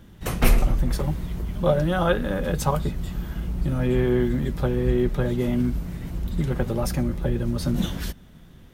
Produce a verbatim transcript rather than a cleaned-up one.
I don't think so. But you know, it, it's hockey. You know, you you play you play a game. You look at the last game we played, and wasn't